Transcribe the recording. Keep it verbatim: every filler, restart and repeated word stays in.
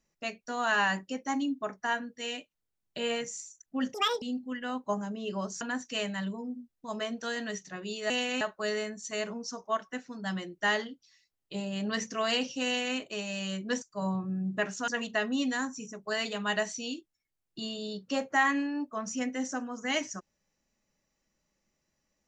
respecto a qué tan importante es cultivar el vínculo con amigos, personas que en algún momento de nuestra vida pueden ser un soporte fundamental, eh, nuestro eje, eh, con personas, vitaminas, si se puede llamar así, y qué tan conscientes somos de eso.